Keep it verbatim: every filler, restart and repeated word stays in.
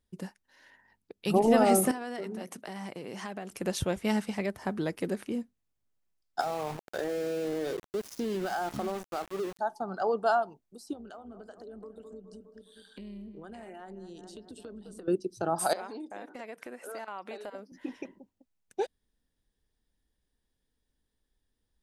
ايه ده؟ الجديدة هو بحسها بدأت تبقى هبل كده شوية، فيها في حاجات هبلة كده فيها. اه آه، بصي بقى خلاص بقى برضه مش عارفه من اول بقى، بصي هو من اول ما بدات تقريبا برج الحوت دي، امم وانا يعني شلته شويه من حساباتي بصراحه صح، يعني في حاجات كده تحسيها عبيطة أوي.